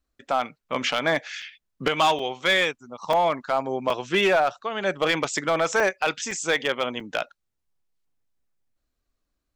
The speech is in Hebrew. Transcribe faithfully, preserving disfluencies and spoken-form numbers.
איתן, לא משנה, במה הוא עובד, נכון, כמה הוא מרוויח, כל מיני דברים בסגנון הזה, על בסיס זה גבר נמדד.